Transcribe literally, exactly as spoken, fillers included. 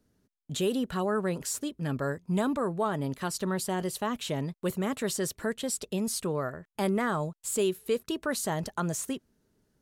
J D Power ranks Sleep Number number one in customer satisfaction with mattresses purchased in-store. And now, save fifty percent on the Sleep